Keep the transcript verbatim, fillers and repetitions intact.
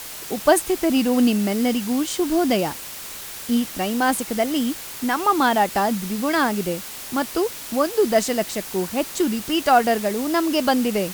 ಉಪಸ್ಥಿತರಿರೋ ನಿಮ್ಮೆಲ್ಲರಿಗೂ ಶುಭೋದಯ. ಈ ತ್ರೈಮಾಸಿಕದಲ್ಲಿ ನಮ್ಮ ಮಾರಾಟ ದ್ವಿಗುಣ ಆಗಿದೆ ಮತ್ತು ಒಂದು ದಶಲಕ್ಷಕ್ಕೂ ಹೆಚ್ಚು ರಿಪೀಟ್ ಆರ್ಡರ್‌ಗಳು ನಮ್ಗೆ ಬಂದಿವೆ.